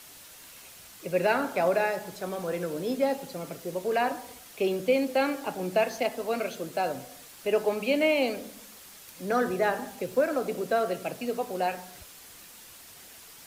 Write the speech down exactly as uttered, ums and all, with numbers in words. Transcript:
Es verdad que ahora escuchamos a Moreno Bonilla, escuchamos al Partido Popular, que intentan apuntarse a estos buenos resultados. Pero conviene no olvidar que fueron los diputados del Partido Popular